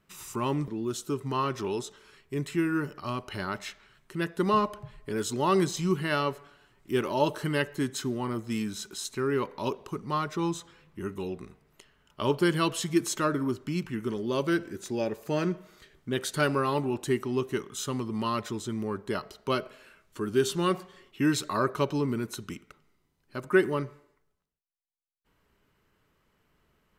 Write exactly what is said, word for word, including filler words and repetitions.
from the list of modules into your uh, patch, connect them up, and as long as you have it all connected to one of these stereo output modules, you're golden. I hope that helps you get started with Beep. You're going to love it. It's a lot of fun. Next time around, we'll take a look at some of the modules in more depth. But for this month, here's our couple of minutes of Beep. Have a great one.